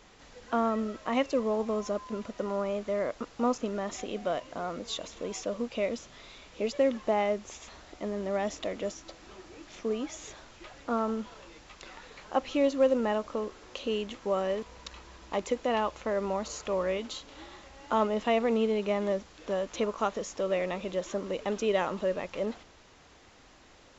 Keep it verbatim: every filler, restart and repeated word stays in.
Um, I have to roll those up and put them away. They're mostly messy, but um, it's just fleece, so who cares? Here's their beds, and then the rest are just fleece. Um, up here is where the medical cage was. I took that out for more storage. Um, if I ever need it again, the, the tablecloth is still there, and I could just simply empty it out and put it back in.